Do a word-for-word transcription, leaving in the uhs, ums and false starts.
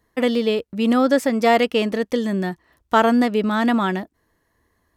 അറബിക്കടലിലെ വിനോദസഞ്ചാര കേന്ദ്രത്തിൽനിന്ന് പറന്ന വിമാനമാണ്